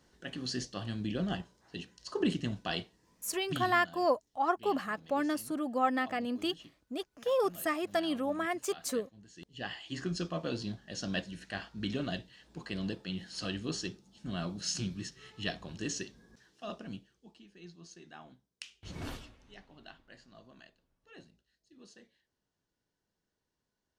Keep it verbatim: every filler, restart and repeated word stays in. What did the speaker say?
para que você se torne um bilionário. Ou seja, descobrir que tem um pai. श्रृङ्खलाको अर्को भाग पढ्न सुरु गर्नका निम्ति निकै उत्साहित अनि रोमाञ्चित छु। Já risca no seu papelzinho essa meta de ficar bilionário, porque não depende só de você. Não é algo simples de acontecer. Fala pra mim, o que fez você dar um start e acordar para essa nova meta? Por exemplo, se você